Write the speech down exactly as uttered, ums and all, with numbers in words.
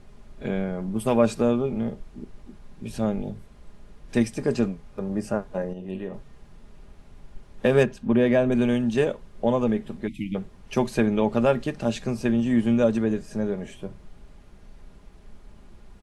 Ee, bu savaşlarda ne? Bir saniye. Teksti kaçırdım. Bir saniye geliyor. Evet, buraya gelmeden önce ona da mektup götürdüm. Çok sevindi. O kadar ki taşkın sevinci yüzünde acı belirtisine dönüştü.